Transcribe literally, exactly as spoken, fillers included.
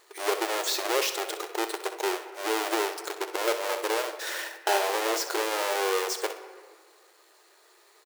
Я думал всегда, что это какой-то такой какой-то бренд. А у нас кроме